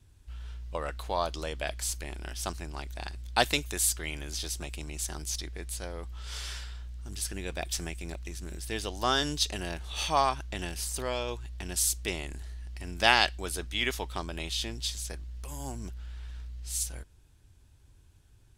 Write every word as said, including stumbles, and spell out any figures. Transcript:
or a quad layback spin or something like that. I think this screen is just making me sound stupid, so I'm just going to go back to making up these moves. There's a lunge and a ha and a throw and a spin. And that was a beautiful combination. She said, boom, sir.